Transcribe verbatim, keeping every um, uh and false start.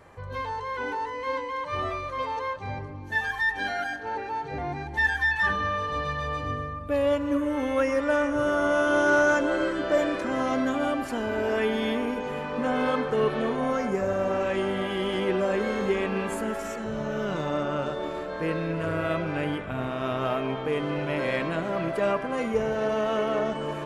เป็นห้วยละหานเป็นทานน้ำใสน้ำตกน้อยใหญ่ไหลเย็นซัดซ่าเป็นน้ำในอ่างเป็นแม่น้ำเจ้าพระยา